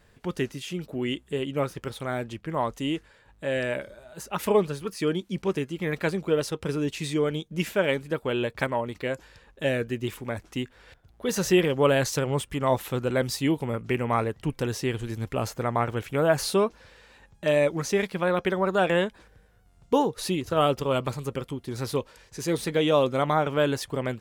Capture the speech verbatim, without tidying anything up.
ipotetici in cui eh, i nostri personaggi più noti eh, affrontano situazioni ipotetiche nel caso in cui avessero preso decisioni differenti da quelle canoniche eh, dei, dei fumetti. Questa serie vuole essere uno spin-off dell'M C U, come bene o male tutte le serie su Disney Plus della Marvel fino adesso. È una serie che vale la pena guardare? Boh, sì, tra l'altro è abbastanza per tutti, nel senso, se sei un segaiolo della Marvel sicuramente